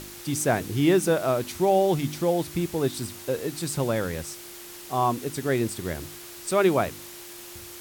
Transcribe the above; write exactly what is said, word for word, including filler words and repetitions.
Descent. He is a, a troll. He trolls people. It's just it's just hilarious. Um, it's a great Instagram. So anyway,